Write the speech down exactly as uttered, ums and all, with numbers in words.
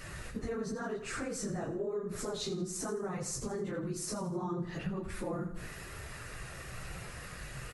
But there was not a trace of that warm, flushing sunrise splendor we so long had hoped for.